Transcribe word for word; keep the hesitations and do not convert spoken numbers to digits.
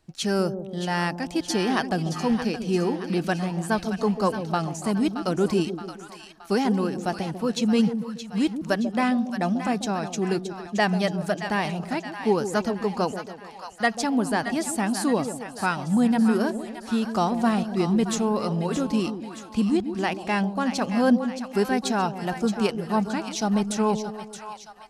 Chờ là các thiết chế hạ tầng không thể thiếu để vận hành giao thông công cộng bằng xe buýt ở đô thị. Với Hà Nội và Thành phố Hồ Chí Minh, buýt vẫn đang đóng vai trò chủ lực đảm nhận vận tải hành khách của giao thông công cộng. Đặt trong một giả thiết sáng sủa, khoảng mười năm nữa, khi có vài tuyến metro ở mỗi đô thị, thì buýt lại càng quan trọng hơn với vai trò là phương tiện gom khách cho metro.